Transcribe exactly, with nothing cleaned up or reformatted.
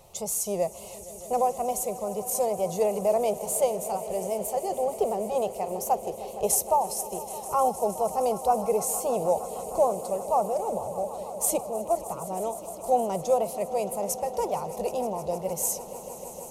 successive. Una volta messi in condizione di agire liberamente senza la presenza di adulti, i bambini che erano stati esposti a un comportamento aggressivo contro il povero uomo si comportavano con maggiore frequenza rispetto agli altri in modo aggressivo.